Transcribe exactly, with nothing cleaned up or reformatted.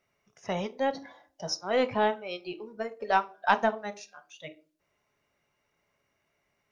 verhindert, dass neue Keime in die Umwelt gelangen und andere Menschen anstecken.